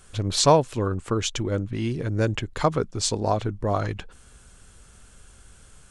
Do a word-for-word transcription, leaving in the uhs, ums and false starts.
himself learn first to envy and then to covet this allotted bride.